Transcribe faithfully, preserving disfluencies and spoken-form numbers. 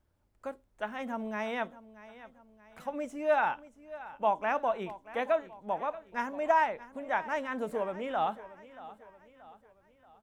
ก็จะให้ทำไงอ่ะเขาไม่เชื่อบอกแล้วบอกอีกแกก็บอกว่างานไม่ได้คุณอยากได้งานสวยๆแบบนี้เหรอ